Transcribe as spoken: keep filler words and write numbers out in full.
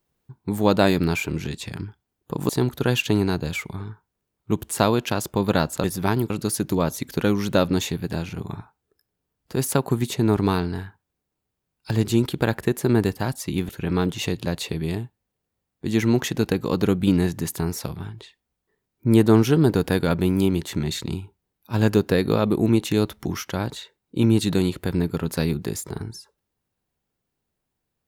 władają naszym życiem, powodem, która jeszcze nie nadeszła, lub cały czas powraca w wyzwaniu do sytuacji, która już dawno się wydarzyła. To jest całkowicie normalne, ale dzięki praktyce medytacji, które mam dzisiaj dla Ciebie, będziesz mógł się do tego odrobinę zdystansować. Nie dążymy do tego, aby nie mieć myśli, ale do tego, aby umieć je odpuszczać i mieć do nich pewnego rodzaju dystans.